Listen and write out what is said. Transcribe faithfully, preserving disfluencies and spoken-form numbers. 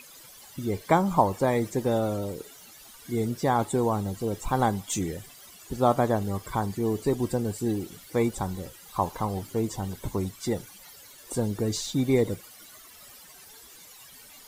也刚好在这个连假追完了这个贪婪诀，不知道大家有没有看，就这部真的是非常的好看，我非常的推荐整个系列的